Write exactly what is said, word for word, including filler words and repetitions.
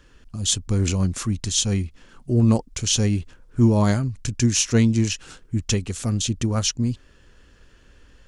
I suppose I'm free to say, or not to say, who I am to two strangers who take a fancy to ask me.